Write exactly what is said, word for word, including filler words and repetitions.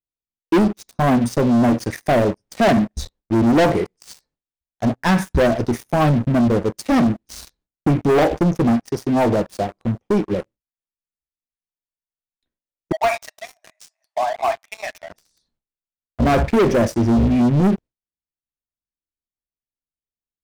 each time someone makes a failed attempt, we log it, and after a defined number of attempts, we block them from accessing our website completely. The way to do this is by I P address. An I P address is a unique